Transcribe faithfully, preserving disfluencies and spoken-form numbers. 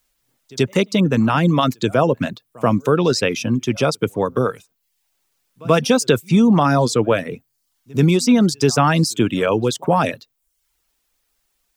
depicting the nine-month development from fertilization to just before birth. But just a few miles away, the museum's design studio was quiet.